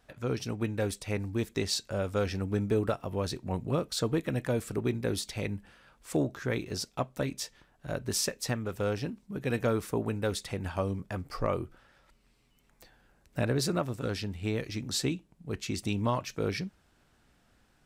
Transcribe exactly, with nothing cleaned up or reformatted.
version of Windows ten with this uh, version of WinBuilder, otherwise it won't work. So we're going to go for the Windows ten Full Creators Update, uh, the September version. We're going to go for Windows ten Home and Pro. Now there is another version here, as you can see, which is the March version.